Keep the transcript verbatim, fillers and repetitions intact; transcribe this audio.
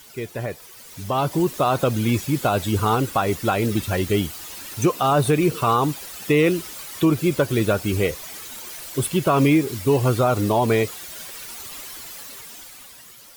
کے تحت باکو تا تبلیسی تا جیحان پائپ لائن بچھائی گئی جو آذری خام تیل ترکی تک لے جاتی ہے۔ اس کی تعمیر دو ہزار نو میں